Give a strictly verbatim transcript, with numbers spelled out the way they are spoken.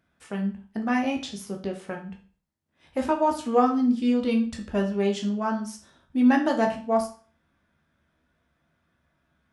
different, and my age is so different. If I was wrong in yielding to persuasion once, remember that it was